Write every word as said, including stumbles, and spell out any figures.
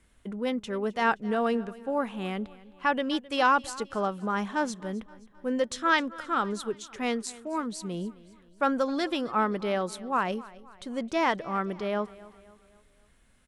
Midwinter, without knowing beforehand how to meet the obstacle of my husband, when the time comes which transforms me from the living Armadale's wife to the dead Armadale.